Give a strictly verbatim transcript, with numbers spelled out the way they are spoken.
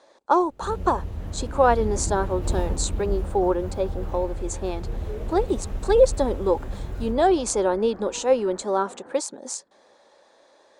"Oh, Papa!" she cried in a startled tone, springing forward and taking hold of his hand. "Please, please don't look. You know you said I need not show you until after Christmas."